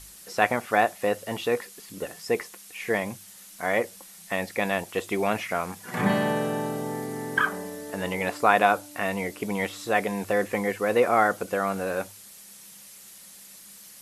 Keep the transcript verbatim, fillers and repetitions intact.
second fret, fifth and sixth, the sixth string, alright? And it's gonna just do one strum. And then you're gonna slide up, and you're keeping your second and third fingers where they are, but they're on the